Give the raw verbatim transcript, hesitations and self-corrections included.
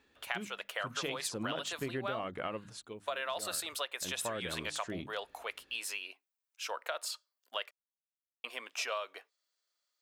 capture the character voice relatively well. Much bigger dog out of the Schofield but it also yard seems like it's just through using a couple street. real quick, easy shortcuts, like giving him a jug